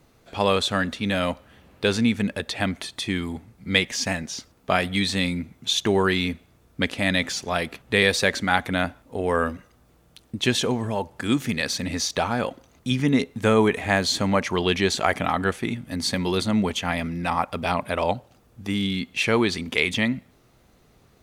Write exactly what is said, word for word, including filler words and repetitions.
Paulo Sorrentino doesn't even attempt to make sense by using story mechanics like Deus Ex Machina or just overall goofiness in his style. Even it, though it has so much religious iconography and symbolism, which I am not about at all, the show is engaging.